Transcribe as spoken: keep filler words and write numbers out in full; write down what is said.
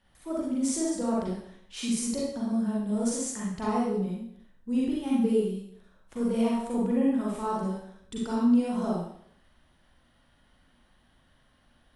For the minister's daughter, she sitteth among her nurses and tirewomen, weeping and wailing, for they have forbidden her father to come near her.